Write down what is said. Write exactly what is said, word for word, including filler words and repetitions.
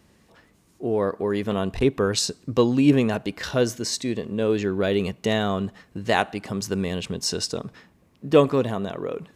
or or even on paper, believing that because the student knows you're writing it down, that becomes the management system. Don't go down that road.